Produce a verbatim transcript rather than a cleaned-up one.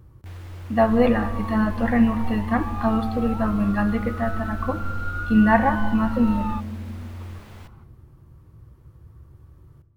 Daudela eta datorren urteetan adosturik dauden galdeketetarako indarra ematen diela.